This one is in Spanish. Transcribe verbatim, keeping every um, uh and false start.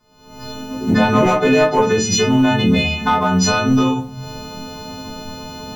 Ganó la pelea por decisión unánime, avanzando.